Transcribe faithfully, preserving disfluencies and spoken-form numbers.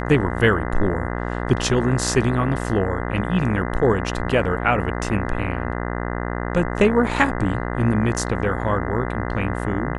They were very poor, the children sitting on the floor and eating their porridge together out of a tin pan. But they were happy in the midst of their hard work and plain food.